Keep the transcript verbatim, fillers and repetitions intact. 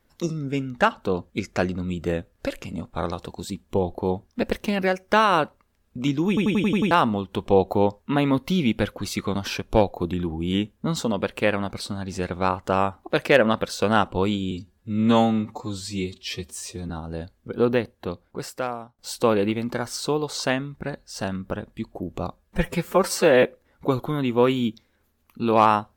inventato il talidomide. Perché ne ho parlato così poco? Beh, perché in realtà di lui sa molto poco, ma i motivi per cui si conosce poco di lui non sono perché era una persona riservata, o perché era una persona poi non così eccezionale. Ve l'ho detto, questa storia diventerà solo sempre, sempre più cupa. Perché forse qualcuno di voi lo ha